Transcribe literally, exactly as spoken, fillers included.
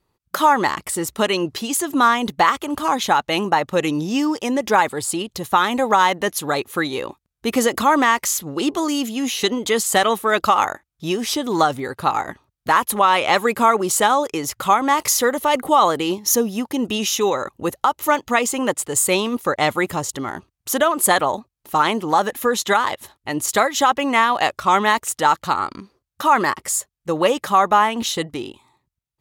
CarMax is putting peace of mind back in car shopping by putting you in the driver's seat to find a ride that's right for you. Because at CarMax, we believe you shouldn't just settle for a car. You should love your car. That's why every car we sell is CarMax certified quality, so you can be sure with upfront pricing that's the same for every customer. So don't settle. Find love at first drive and start shopping now at CarMax dot com. CarMax, the way car buying should be.